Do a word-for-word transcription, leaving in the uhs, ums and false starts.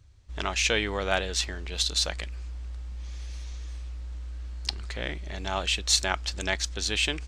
And I'll show you where that is here in just a second. Okay, and now it should snap to the next position.